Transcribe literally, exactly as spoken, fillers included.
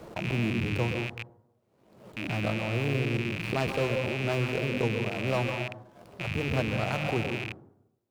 Bạn không nghĩ đến câu ai đó nói live show hôm nay giữa anh Tùng và anh Long là thiên thần và ác quỷ.